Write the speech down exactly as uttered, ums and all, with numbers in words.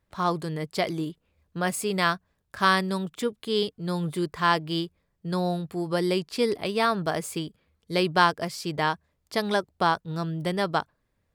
ꯐꯥꯎꯗꯨꯅ ꯆꯠꯂꯤ, ꯃꯁꯤꯅ ꯈꯥ ꯅꯣꯡꯆꯨꯞꯀꯤ ꯅꯣꯡꯖꯨ ꯊꯥꯒꯤ ꯅꯣꯡ ꯄꯨꯕ ꯂꯩꯆꯤꯜ ꯑꯌꯥꯝꯕ ꯑꯁꯤ ꯂꯩꯕꯥꯛ ꯑꯁꯤꯗ ꯆꯪꯂꯛꯄ ꯉꯝꯗꯅꯕ